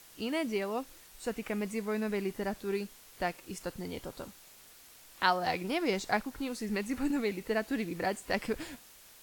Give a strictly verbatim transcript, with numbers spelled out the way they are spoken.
Iné dielo, čo sa týka medzivojnovej literatúry, tak istotne nie toto. Ale ak nevieš, akú knihu si z medzivojnovej literatúry vybrať, tak